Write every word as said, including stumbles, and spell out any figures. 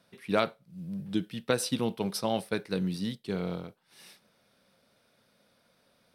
Et puis là, depuis pas si longtemps que ça, en fait, la musique, euh,